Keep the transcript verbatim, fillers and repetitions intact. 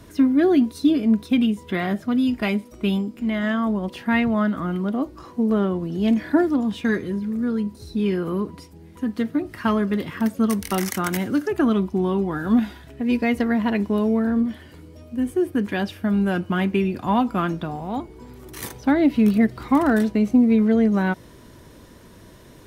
It's really cute in Kitty's dress. What do you guys think? Now we'll try one on little Chloe, and her little shirt is really cute. It's a different color, but it has little bugs on it. It looks like a little glowworm. Have you guys ever had a glowworm? This is the dress from the My Baby All Gone doll. Sorry if you hear cars, they seem to be really loud.